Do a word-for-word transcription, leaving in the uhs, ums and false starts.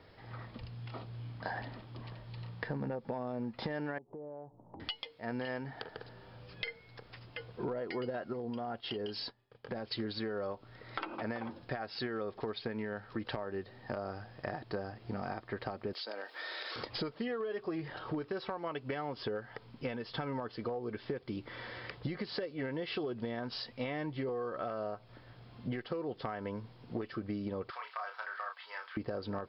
Coming up on ten right there, and then right where that little notch is, that's your zero. And then past zero, of course, then you're retarded uh, at uh, you know, after top dead center. So theoretically, with this harmonic balancer and its timing marks that go all the way to fifty, you could set your initial advance and your uh, your total timing, which would be, you know, twenty-five hundred R P M, three thousand R P M.